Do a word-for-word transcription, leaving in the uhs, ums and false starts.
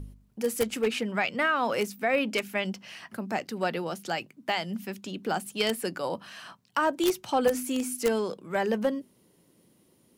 the situation right now is very different compared to what it was like then, fifty plus years ago. Are these policies still relevant?